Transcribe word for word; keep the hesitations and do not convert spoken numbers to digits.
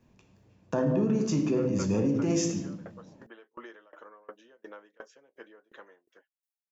Tandoori chicken is very tasty. È possibile pulire la cronologia di navigazione periodicamente.